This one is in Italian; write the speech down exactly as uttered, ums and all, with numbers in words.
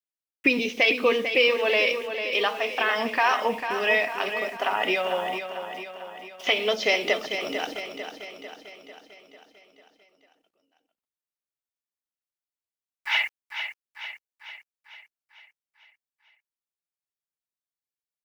Quindi sei colpevole e la fai franca, oppure al contrario sei innocente ma ti condanni.